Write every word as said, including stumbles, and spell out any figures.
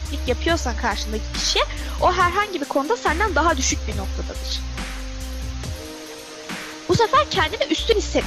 yapıyorsan karşındaki kişiye, o herhangi bir konuda senden daha düşük bir noktadadır. Bu sefer kendini üstün hissetmek